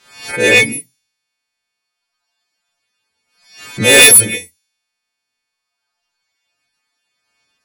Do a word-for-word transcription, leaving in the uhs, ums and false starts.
مية في المية.